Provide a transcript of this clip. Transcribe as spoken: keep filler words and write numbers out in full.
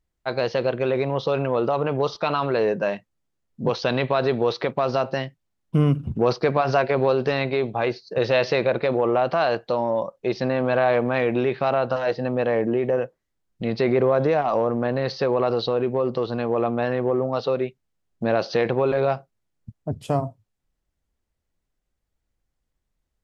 कैसे करके, लेकिन वो सॉरी नहीं बोलता, अपने बॉस का नाम ले देता है। वो सन्नी पाजी बॉस के पास जाते हैं। हम्म। बॉस के पास जाके बोलते हैं कि भाई ऐसे ऐसे करके बोल रहा था, तो इसने मेरा, मैं इडली खा रहा था, इसने मेरा इडली डर नीचे गिरवा दिया, और मैंने इससे बोला था सॉरी बोल, तो उसने बोला मैं नहीं बोलूंगा सॉरी, मेरा सेठ बोलेगा। अच्छा।